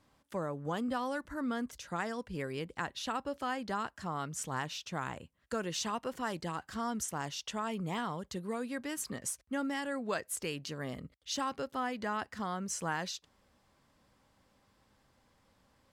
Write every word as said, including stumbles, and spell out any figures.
for a one dollar per month trial period at shopify.com slash try. Go to shopify.com slash try now to grow your business, no matter what stage you're in. Shopify.com slash